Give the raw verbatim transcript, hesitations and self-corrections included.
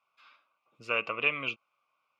За это время между